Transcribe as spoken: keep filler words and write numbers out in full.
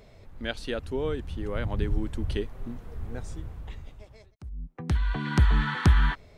Merci à toi et puis ouais, rendez-vous au Touquet. Merci.